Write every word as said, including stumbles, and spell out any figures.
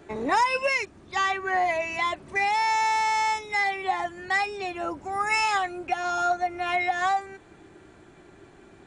And I wish I were a friend. I love my little ground dog and I love